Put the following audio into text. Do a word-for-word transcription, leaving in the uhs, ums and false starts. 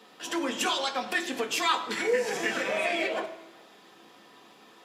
Do his jaw like I'm fishing for trout.